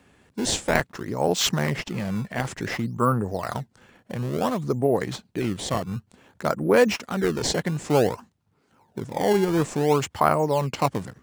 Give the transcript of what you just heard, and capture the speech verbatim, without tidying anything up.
This factory all smashed in after she'd burned a while, and one of the boys, Dave Sutton, got wedged under the second floor, with all the other floors piled on top of him.